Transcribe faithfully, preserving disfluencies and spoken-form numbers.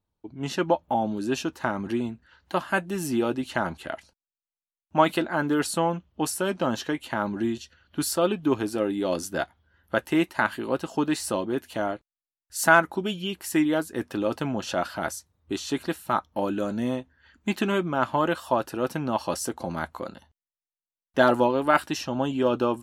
میشه با آموزش و تمرین تا حد زیادی کم کرد. مایکل اندرسون استاد دانشگاه کمبریج تو سال دو هزار و یازده و طی تحقیقات خودش ثابت کرد سرکوب یک سری از اطلاعات مشخص به شکل فعالانه میتونه به مهار خاطرات ناخواسته کمک کنه. در واقع وقتی شما یادآوری